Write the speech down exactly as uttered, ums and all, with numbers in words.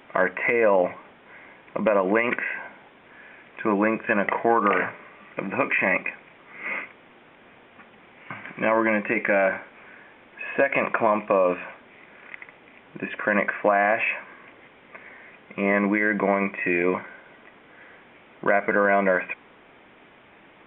our tail about a length to a length and a quarter of the hook shank. Now we're going to take a second clump of this Krennic flash, and we're going to wrap it around our